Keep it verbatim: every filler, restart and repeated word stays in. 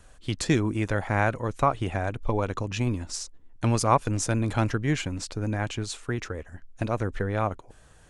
He too either had or thought he had poetical genius, and was often sending contributions to the Natchez Free Trader and other periodicals.